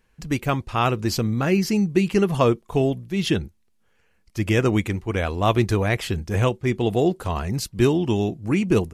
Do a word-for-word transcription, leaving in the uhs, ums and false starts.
to become part of this amazing beacon of hope called Vision. Together we can put our love into action to help people of all kinds build or rebuild